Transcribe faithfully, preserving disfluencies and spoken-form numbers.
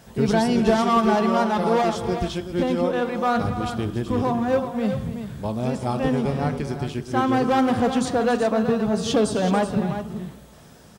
İbrahim Canan, Nariman, Abdullah. Teşekkür ediyorum. Thank you everyone. Ben de işte evde değilim. Help me. Bana yardım eden herkese teşekkür ediyorum. Самое главное, хочу сказать об этой большой своей матери.